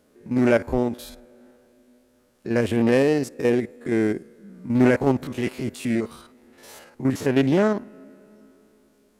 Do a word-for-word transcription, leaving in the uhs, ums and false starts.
nous la conte la Genèse, telle que nous la conte toute l'Écriture. Vous le savez bien,